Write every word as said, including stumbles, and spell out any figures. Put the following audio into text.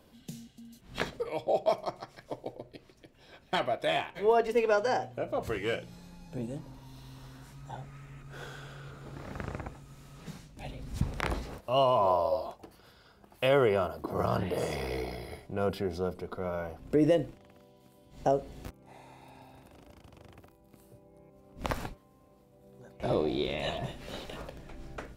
How about that? What'd you think about that? That felt pretty good. Pretty good? Oh. Ready? Oh. Ariana Grande. Nice. No tears left to cry. Breathe in. Out. Oh, yeah.